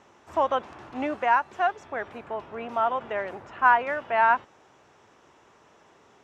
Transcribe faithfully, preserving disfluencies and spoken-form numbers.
Sold new bathtubs where people remodeled their entire bath.